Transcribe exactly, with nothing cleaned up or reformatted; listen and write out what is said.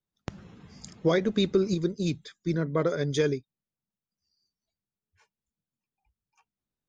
Why do people even eat peanut butter and jelly?